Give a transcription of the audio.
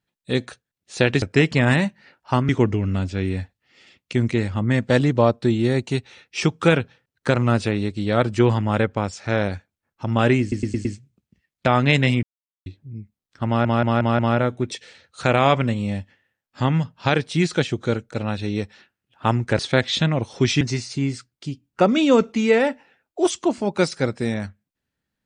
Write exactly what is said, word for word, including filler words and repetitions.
ایک سیٹسفیکشن کیا ہے ہم ہی کو ڈھونڈنا چاہیے، کیونکہ ہمیں پہلی بات تو یہ ہے کہ شکر کرنا چاہیے کہ یار جو ہمارے پاس ہے، ہماری ٹانگیں نہیں، ہمارا ہمارا کچھ خراب نہیں ہے، ہم ہر چیز کا شکر کرنا چاہیے۔ ہم سیٹسفیکشن اور خوشی جس چیز کی کمی ہوتی ہے اس کو فوکس کرتے ہیں،